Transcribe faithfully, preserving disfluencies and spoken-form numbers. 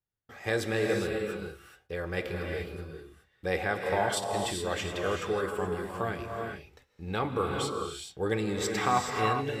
has made a move. They are making a move. They have crossed into Russian territory from Ukraine. Numbers, we're going to use top end